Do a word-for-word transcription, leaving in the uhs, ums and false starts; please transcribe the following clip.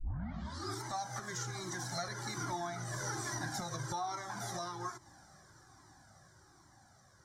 Stop the machine, just let it keep going until the bottom flower